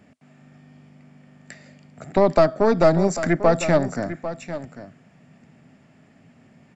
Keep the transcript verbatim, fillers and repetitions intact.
Кто такой Данил Скрипаченко?